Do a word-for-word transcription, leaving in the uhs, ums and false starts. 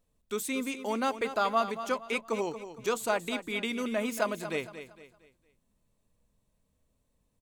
ਤੁਸੀਂ ਵੀ ਉਨ੍ਹਾਂ ਪਿਤਾਵਾਂ ਵਿੱਚੋਂ ਇੱਕ ਹੋ ਜੋ ਸਾਡੀ ਪੀੜ੍ਹੀ ਨੂੰ ਨਹੀਂ ਸਮਝਦੇ।